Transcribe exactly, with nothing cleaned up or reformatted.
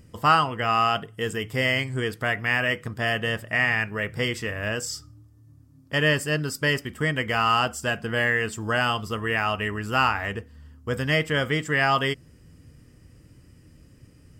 The final god is a king who is pragmatic, competitive, and rapacious. It is in the space between the gods that the various realms of reality reside, with the nature of each reality